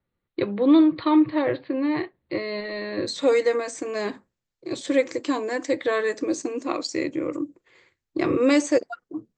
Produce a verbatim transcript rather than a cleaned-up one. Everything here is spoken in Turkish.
Ya, bunun tam tersini, eee, söylemesini, ya, sürekli kendine tekrar etmesini tavsiye ediyorum. Ya, mesela